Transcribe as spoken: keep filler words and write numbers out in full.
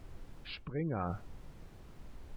Springer